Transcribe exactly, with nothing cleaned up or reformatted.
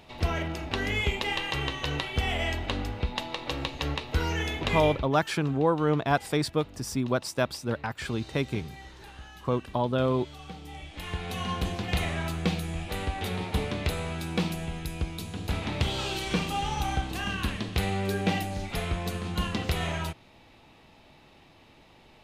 Called Election War Room at Facebook to see what steps they're actually taking. Quote, although